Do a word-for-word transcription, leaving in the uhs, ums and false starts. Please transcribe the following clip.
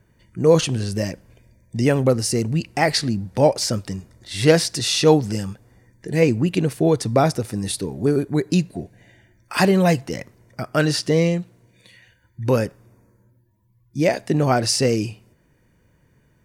Nordstrom's is that the young brother said, we actually bought something just to show them that, hey, we can afford to buy stuff in this store. We're, we're equal. I didn't like that. I understand, but you have to know how to say,